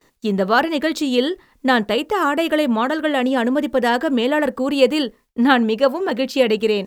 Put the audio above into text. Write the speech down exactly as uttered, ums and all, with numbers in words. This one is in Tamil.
இந்த வார நிகழ்ச்சியில் நான் தைத்த ஆடைகளை மாடல்கள் அணிய அனுமதிப்பதாக மேலாளர் கூறியதில் நான் மிகவும் மகிழ்ச்சியடைகிறேன்.